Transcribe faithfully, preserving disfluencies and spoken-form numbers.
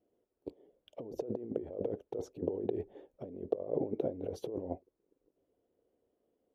Außerdem beherbergt das Gebäude eine Bar und ein Restaurant.